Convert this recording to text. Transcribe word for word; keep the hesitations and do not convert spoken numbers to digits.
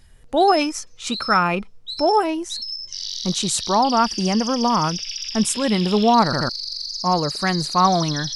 "Boys!" she cried. "Boys!" And she sprawled off the end of her log and slid into the water, all her friends following her.